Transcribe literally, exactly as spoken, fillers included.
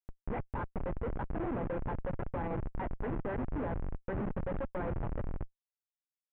Next stop is this upcoming Monday at Bishop Bryan at three thirty p m for the Bishop Bryan campus.